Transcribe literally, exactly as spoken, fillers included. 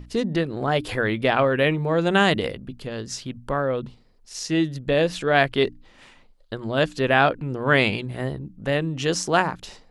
Sid didn't like Harry Goward any more than I did because he'd borrowed Sid's best racket and left it out in the rain and then just laughed.